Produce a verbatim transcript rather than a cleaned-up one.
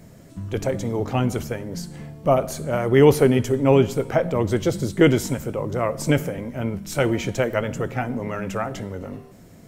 detecting all kinds of things. But uh, we also need to acknowledge that pet dogs are just as good as sniffer dogs are at sniffing, and so we should take that into account when we're interacting with them.